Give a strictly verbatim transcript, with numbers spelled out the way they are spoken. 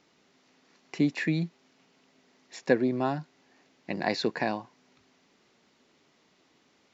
T three Sterimar and Isocal